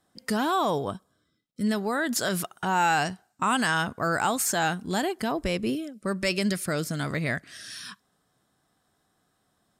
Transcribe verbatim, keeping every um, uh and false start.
go. In the words of uh, Anna or Elsa, let it go, baby. We're big into Frozen over here.